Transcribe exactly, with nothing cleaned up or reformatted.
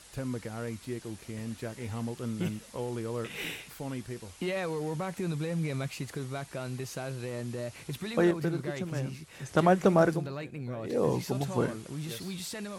Tim McGarry, Jake O'Kane, Jackie Hamilton and all the other funny people. Yeah, we're, we're back doing the blame game actually. It's because we're back on this Saturday and uh, it's brilliant. Oye, with Tim McGarry. Está mal tomar como... the lightning rod. Yo, ¿cómo fue? We just, we just send him